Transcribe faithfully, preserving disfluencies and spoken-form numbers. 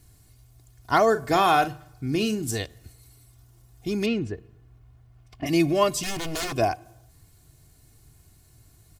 Our God means it. He means it. And He wants you to know that.